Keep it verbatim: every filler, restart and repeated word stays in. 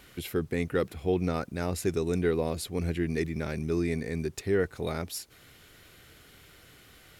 for bankrupt Holdnot now say the lender lost one hundred eighty-nine million dollars in the Terra collapse.